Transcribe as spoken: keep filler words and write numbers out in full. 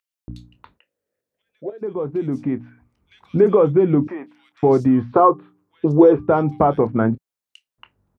Where Lagos dey locate? Lagos dey locate for the southwestern part of Nigeria.